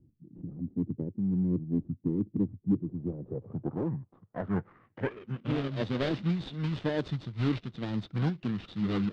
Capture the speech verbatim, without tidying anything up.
Und so Debatten, wo sich dort profitiert, das ist ja einfach der Grund. Also, also weißt du, mein, mein Fazit für die ersten zwanzig Minuten war, weil